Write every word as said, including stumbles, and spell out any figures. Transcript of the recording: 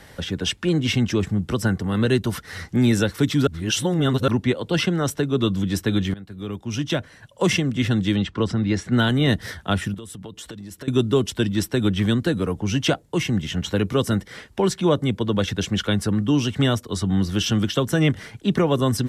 się też pięćdziesiąt osiem procent emerytów. Nie zachwycił zawieszną mian w grupie od osiemnastego do dwudziestego dziewiątego roku życia. osiemdziesiąt dziewięć procent jest na nie, a wśród osób od czterdziestego do czterdziestego dziewiątego roku życia osiemdziesiąt cztery procent. Polski Ład nie podoba się też mieszkańcom dużych miast, osobom z wyższym wykształceniem i prowadzącym